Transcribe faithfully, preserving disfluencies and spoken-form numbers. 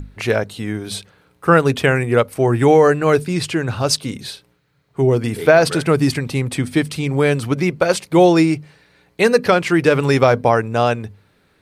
Jack Hughes, currently tearing it up for your Northeastern Huskies, who are the Big fastest number. Northeastern team to fifteen wins with the best goalie in the country, Devin Levi, bar none.